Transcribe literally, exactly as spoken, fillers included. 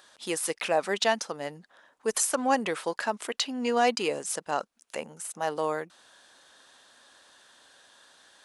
He is a clever gentleman, with some wonderful comforting new ideas about things, my lord.